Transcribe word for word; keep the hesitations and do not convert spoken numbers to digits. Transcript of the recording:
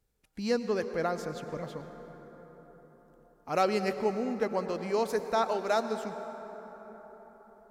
tiendo de esperanza en su corazón. Ahora bien, es común que cuando Dios está obrando en su